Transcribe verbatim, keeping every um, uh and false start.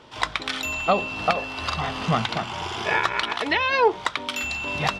Oh, oh, come on, come on, come on. Ah, no! Yeah.